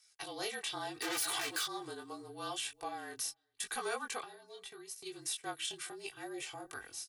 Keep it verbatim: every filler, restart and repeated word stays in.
At a later time, it was quite common among the Welsh bards to come over to Ireland to receive instruction from the Irish harpers.